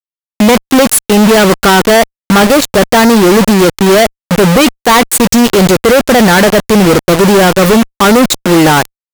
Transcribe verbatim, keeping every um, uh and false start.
Netflix இந்தியாவுக்காக மகேஷ் தத்தானி எழுதி இயக்கிய தி பிக் ஃபேட் சிட்டி என்ற திரைப்பட நாடகத்தின் ஒரு பகுதியாகவும் அனுஜ் உள்ளார்.